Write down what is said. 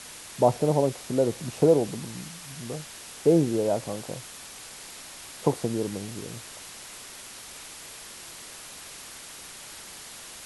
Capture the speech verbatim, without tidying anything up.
Başkanı falan küfürler etti. Bir şeyler oldu bunda. Benziyor ya kanka. Çok seviyorum benziyor.